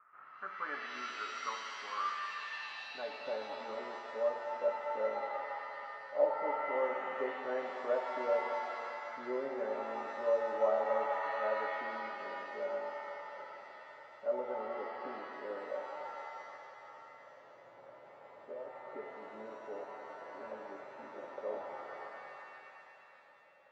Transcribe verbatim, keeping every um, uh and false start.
I plan to use this soap for nighttime viewing, of course, but uh, also for daytime terrestrial viewing. I enjoy wildlife photography, and uh, I live in a real scenic area. So it's just a beautiful image of Cuban soap.